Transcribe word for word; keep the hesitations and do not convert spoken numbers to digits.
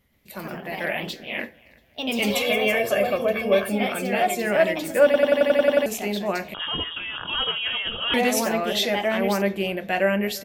become a better engineer. In ten years, I hope to be working on net zero energy building, sustainable architecture. Through this scholarship, I want to gain a better understanding